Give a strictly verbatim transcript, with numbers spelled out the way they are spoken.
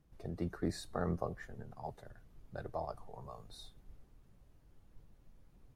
can decrease sperm function and alter metabolic hormones.